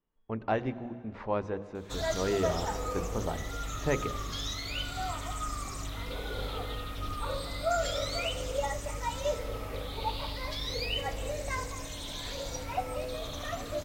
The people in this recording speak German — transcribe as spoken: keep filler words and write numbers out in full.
Und all die guten Vorsätze fürs neue Jahr sind bereits vergessen.